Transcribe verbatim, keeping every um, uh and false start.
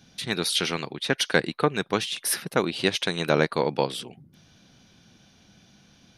Niedostrzeżono ucieczkę i konny pościg schwytał ich jeszcze niedaleko obozu.